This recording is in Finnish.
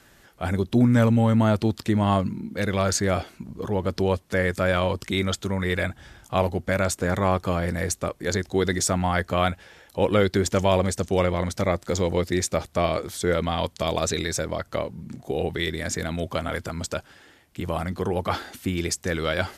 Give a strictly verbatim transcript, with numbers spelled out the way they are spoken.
vähän niin kuin tunnelmoimaan ja tutkimaan erilaisia ruokatuotteita ja oot kiinnostunut niiden alkuperästä ja raaka-aineista ja sitten kuitenkin samaan aikaan löytyy sitä valmista, puolivalmista ratkaisua, voit istahtaa syömään, ottaa lasillisen vaikka kuohuviinien siinä mukana, eli tämmöistä kivaa niin kuin ruokafiilistelyä ja